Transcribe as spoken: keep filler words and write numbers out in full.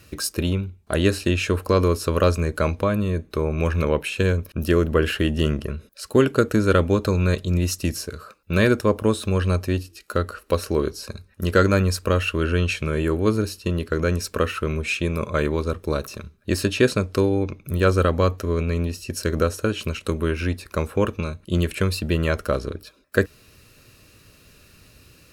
экстрим. А если еще вкладываться в разные компании, то можно вообще делать большие деньги. Сколько ты заработал на инвестициях? На этот вопрос можно ответить как в пословице. Никогда не спрашивай женщину о ее возрасте, никогда не спрашивай мужчину о его зарплате. Если честно, то я зарабатываю на инвестициях достаточно, чтобы жить комфортно и ни в чем себе не отказывать. Как